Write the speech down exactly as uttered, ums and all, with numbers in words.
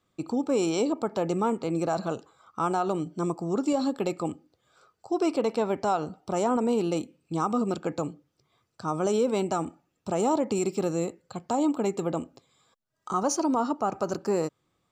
கூபையை ஏகப்பட்ட டிமாண்ட் என்கிறார்கள். ஆனாலும் நமக்கு உறுதியாக கிடைக்கும். கூபை கிடைக்காவிட்டால் பிரயாணமே இல்லை, ஞாபகம் இருக்கட்டும். கவலையே வேண்டாம், ப்ரையாரிட்டி இருக்கிறது, கட்டாயம் கிடைத்துவிடும். அவசரமாக பார்ப்பதற்கு